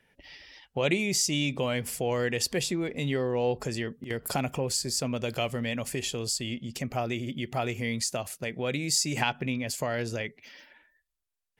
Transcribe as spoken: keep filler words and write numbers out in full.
What do you see going forward, especially in your role, because you're you're kind of close to some of the government officials, so you, you can probably you're probably hearing stuff. Like, what do you see happening as far as like